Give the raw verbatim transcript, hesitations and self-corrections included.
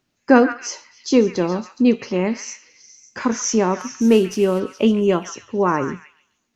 Gowt, jiwdo, niwclews, corsiog, meidiwl, einioes, pwâu.